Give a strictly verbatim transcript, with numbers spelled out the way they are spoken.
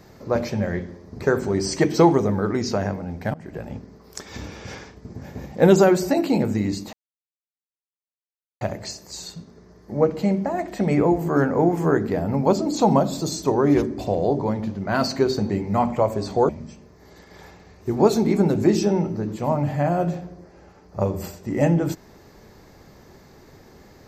lectionary carefully skips over them, or at least I haven't encountered any. And as I was thinking of these texts, what came back to me over and over again wasn't so much the story of Paul going to Damascus and being knocked off his horse. It wasn't even the vision that John had of the end of